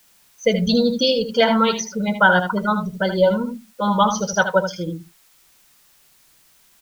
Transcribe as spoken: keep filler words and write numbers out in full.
Cette dignité est clairement exprimée par la présence du pallium tombant sur sa poitrine.